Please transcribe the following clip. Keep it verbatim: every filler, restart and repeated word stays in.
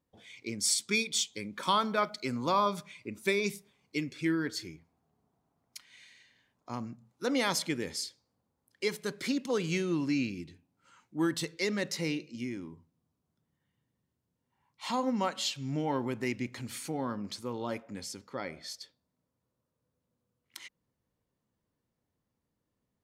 in speech, in conduct, in love, in faith, in purity. Um, let me ask you this. If the people you lead were to imitate you, how much more would they be conformed to the likeness of Christ?